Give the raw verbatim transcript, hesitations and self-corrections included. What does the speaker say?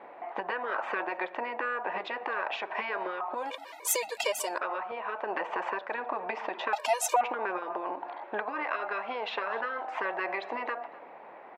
ددما سردگرتنی دا به هجتا شبهه معقول سیدو کسین آواهی هاتن دسته سرکرن کو بیست و چهار کس روشنامه وان بون. لگور آگاهی شاهدان سردگرتنی دا